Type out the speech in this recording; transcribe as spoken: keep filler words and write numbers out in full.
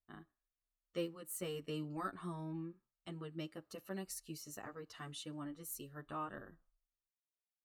Uh, they would say they weren't home and would make up different excuses every time she wanted to see her daughter.